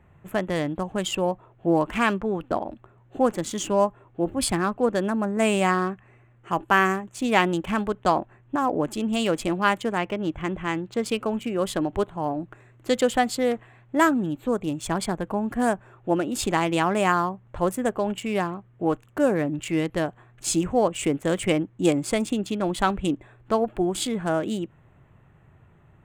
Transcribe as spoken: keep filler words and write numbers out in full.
部分的人都会说我看不懂，或者是说我不想要过得那么累啊。好吧，既然你看不懂，那我今天有钱花就来跟你谈谈这些工具有什么不同。这就算是让你做点小小的功课，我们一起来聊聊投资的工具啊。我个人觉得期货、选择权、衍生性金融商品都不适合一